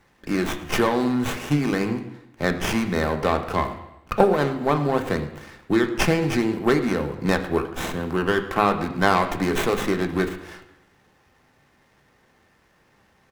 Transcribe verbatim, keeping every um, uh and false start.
is jones healing at gmail dot com. Oh, and one more thing. We're changing radio networks, and we're very proud now to be associated with